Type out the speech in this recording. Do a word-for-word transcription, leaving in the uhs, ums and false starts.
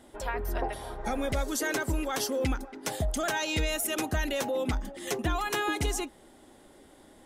pamwe pakushanda fungwa shoma torai vese mukande boma ndaona vachisi